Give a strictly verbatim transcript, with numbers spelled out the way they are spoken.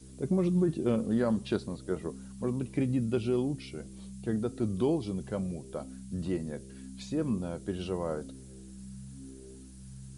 Так может быть, я вам честно скажу, может быть, кредит даже лучше, когда ты должен кому-то денег. Всем переживают